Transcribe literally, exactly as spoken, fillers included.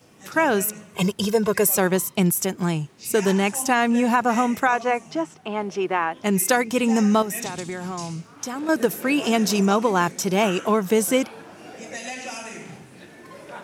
pros, and even book a service instantly. So the next time you have a home project, just Angie that and start getting the most out of your home. Download the free Angie mobile app today or visit